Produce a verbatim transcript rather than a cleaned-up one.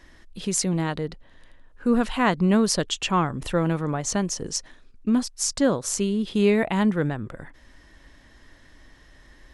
He soon added, "who have had no such charm thrown over my senses, must still see, hear, and remember."